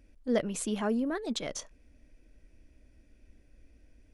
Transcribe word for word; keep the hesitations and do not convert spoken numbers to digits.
Let me see how you manage it.